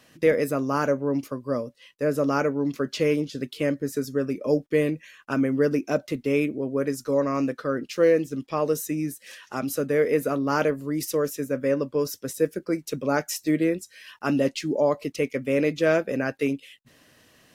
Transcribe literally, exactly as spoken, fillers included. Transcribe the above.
there is a lot of room for growth. There's a lot of room for change. The campus is really open um, and really up to date with what is going on, the current trends and policies. Um, so there is a lot of resources available specifically to Black students um, that you all could take advantage of. And I think